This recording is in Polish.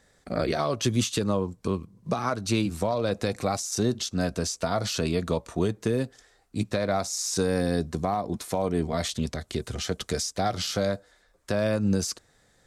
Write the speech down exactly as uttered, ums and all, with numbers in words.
Ja oczywiście no, bardziej wolę te klasyczne, te starsze jego płyty i teraz e, dwa utwory właśnie takie troszeczkę starsze. Ten,